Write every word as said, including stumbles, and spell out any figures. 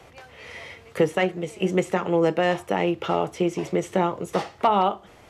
because they've missed, he's missed out on all their birthday parties, he's missed out and stuff. But